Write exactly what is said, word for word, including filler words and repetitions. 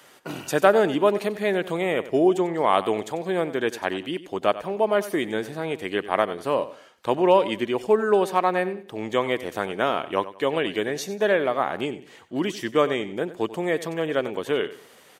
재단은 이번 캠페인을 통해 보호종료 아동 청소년들의 자립이 보다 평범할 수 있는 세상이 되길 바라면서 더불어 이들이 홀로 살아낸 동정의 대상이나 역경을 이겨낸 신데렐라가 아닌 우리 주변에 있는 보통의 청년이라는 것을